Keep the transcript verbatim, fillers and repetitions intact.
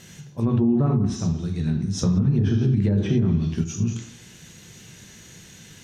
Anadolu'dan İstanbul'a gelen insanların yaşadığı bir gerçeği anlatıyorsunuz.